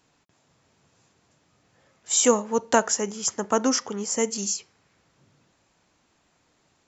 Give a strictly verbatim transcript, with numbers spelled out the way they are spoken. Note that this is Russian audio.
все вот так садись на подушку не садись